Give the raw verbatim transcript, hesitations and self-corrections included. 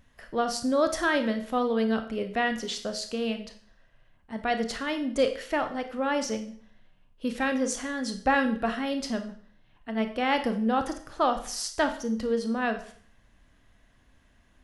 lost no time in following up the advantage thus gained, and by the time Dick felt like rising, he found his hands bound behind him and a gag of knotted cloth stuffed into his mouth.